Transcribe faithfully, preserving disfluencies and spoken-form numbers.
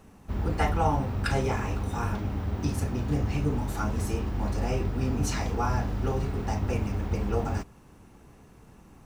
คุณแตกลองขยายความอีกสักนิดหนึ่งให้คุณหมอฟังอีกสิหมอจะได้วินิจฉัยว่าโรคที่คุณแตกเป็นเนี่ยมันเป็นโรคอะไร